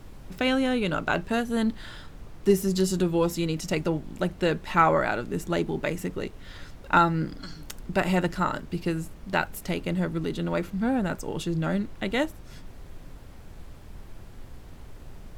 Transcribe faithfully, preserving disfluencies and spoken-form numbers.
failure, you're not a bad person. This is just a divorce. You need to take the like the power out of this label, basically. Um, but Heather can't, because that's taken her religion away from her, and that's all she's known, I guess.